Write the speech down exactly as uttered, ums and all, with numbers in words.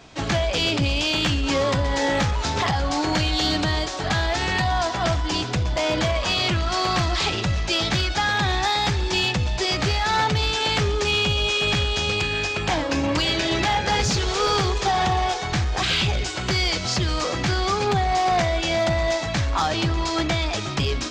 باقي هي أول ما تقرب لي بلاقي روحي تغيب عني تضيع مني. أول ما بشوفك بحس بشوق جوايا عيونك